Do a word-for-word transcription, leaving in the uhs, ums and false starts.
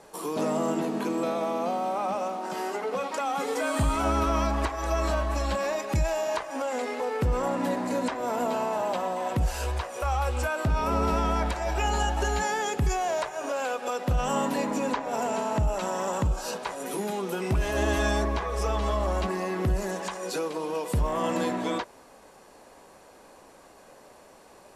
खुदा निकला पता चला गलत लेके मैं पता निकला पता चला गलत लेके मैं पता निकला ढूंढने को जमाने में जब वफा निकला।